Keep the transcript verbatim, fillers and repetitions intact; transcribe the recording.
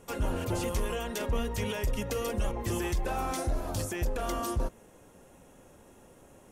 She dey run the body like it don't know. She say down, she say down.